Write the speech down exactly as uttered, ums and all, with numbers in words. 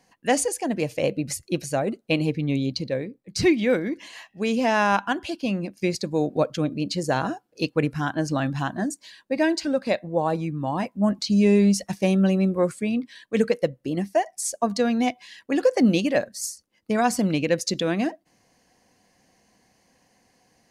This is going to be a fab episode, and Happy New Year to do to you. We are unpacking, first of all, what joint ventures are, equity partners, loan partners. We're going to look at why you might want to use a family member or friend. We look at the benefits of doing that. We look at the negatives. There are some negatives to doing it.